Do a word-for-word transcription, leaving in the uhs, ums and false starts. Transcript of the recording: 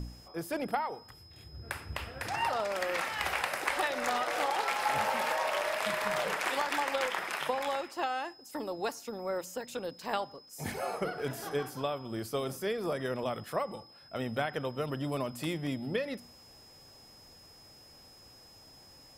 It's Sidney Powell. Hey, Marco. You like my little bolo tie? It's from the Western wear section at Talbot's. it's, it's lovely. So it seems like you're in a lot of trouble. I mean, back in November, you went on T V many times.